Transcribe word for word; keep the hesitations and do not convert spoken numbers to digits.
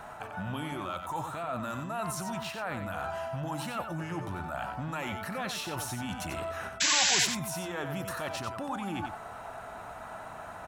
Мила, кохана, надзвичайна, моя улюблена, найкраща в світі. Пропозиція від хачапурі